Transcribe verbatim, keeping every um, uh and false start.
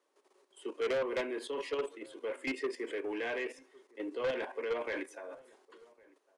Superó grandes hoyos y superficies irregulares en todas las pruebas realizadas.